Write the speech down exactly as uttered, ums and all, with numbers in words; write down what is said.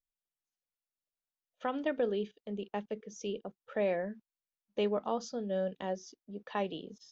From their belief in the efficacy of prayer, they were also known as Euchites.